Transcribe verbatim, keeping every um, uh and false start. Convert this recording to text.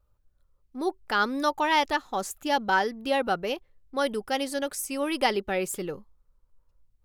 মোক কাম নকৰা এটা সস্তীয়া বাল্ব দিয়াৰ বাবে মই দোকানীজনক চিঞৰি গালি পাৰিছিলোঁ।